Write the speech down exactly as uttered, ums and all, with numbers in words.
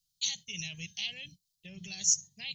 Had dinner with Aaron Douglas Knight.